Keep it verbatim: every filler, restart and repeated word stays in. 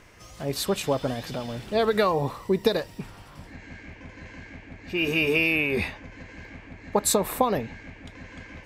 I switched weapon accidentally. There we go. We did it. Hee hee hee. What's so funny?